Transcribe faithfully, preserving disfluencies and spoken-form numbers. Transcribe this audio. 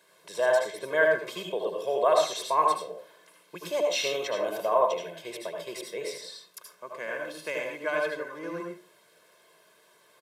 disasters, the American people that will hold us responsible. We can't change our methodology on a case-by-case basis. Okay, I understand. You guys are going to really